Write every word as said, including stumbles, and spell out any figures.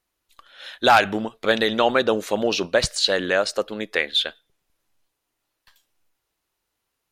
L'album prende il nome da un famoso best seller statunitense.